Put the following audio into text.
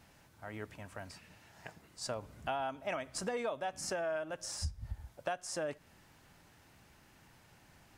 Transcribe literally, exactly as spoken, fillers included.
our European friends. Yeah. So um, anyway, so there you go. That's uh, let's that's. Uh,